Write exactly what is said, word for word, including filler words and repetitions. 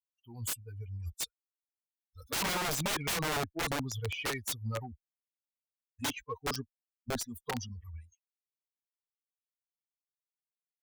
что он сюда вернется. Зато новый зверь рано или поздно возвращается в нору. Рич, похоже, мыслил в том же направлении.